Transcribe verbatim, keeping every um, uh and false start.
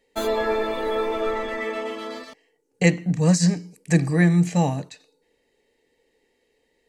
It wasn't the grim thought.